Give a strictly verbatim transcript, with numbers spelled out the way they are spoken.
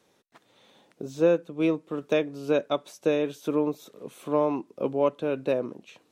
That will protect the upstairs rooms from water damage.